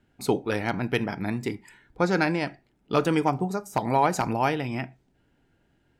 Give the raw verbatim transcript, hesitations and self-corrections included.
สุขเลยครับมันเป็นแบบนั้นจริงเพราะฉะนั้นเนี่ยเราจะมีความทุกข์สักสองร้อย สามร้อยอะไรเงี้ย